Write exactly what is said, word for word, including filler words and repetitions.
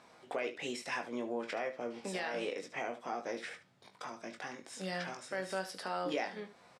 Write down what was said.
great piece to have in your wardrobe, I would say, yeah. is a pair of cargo cargo pants. Yeah, trousers. Very versatile. Yeah. Mm-hmm.